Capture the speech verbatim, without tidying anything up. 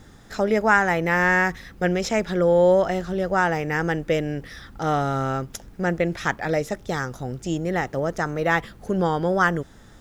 เขาเรียกว่าอะไรนะมันไม่ใช่พะโล้เอ้ยเขาเรียกว่าอะไรนะมันเป็นเอ่อมันเป็นผัดอะไรสักอย่างของจีนนี่แหละแต่ว่าจำไม่ได้คุณหมอเมื่อวานหนู